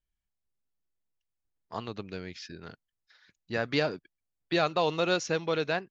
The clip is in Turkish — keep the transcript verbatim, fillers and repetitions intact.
Anladım demek istediğini. Ya bir bir anda onları sembol eden